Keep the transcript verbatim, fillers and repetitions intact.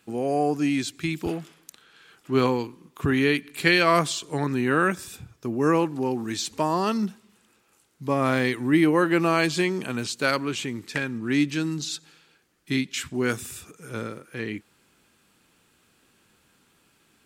of all these people will create chaos on the earth. The world will respond by reorganizing and establishing ten regions, each with uh, a